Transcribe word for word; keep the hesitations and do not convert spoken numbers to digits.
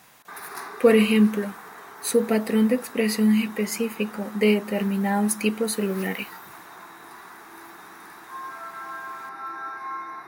Por ejemplo, su patrón de expresión es específico de determinados tipos celulares.